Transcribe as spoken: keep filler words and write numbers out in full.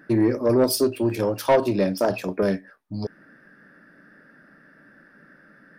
于俄罗斯足球超级联赛球队